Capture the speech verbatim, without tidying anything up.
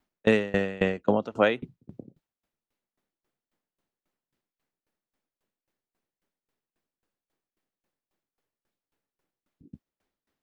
Eh, ¿Cómo te fue ahí?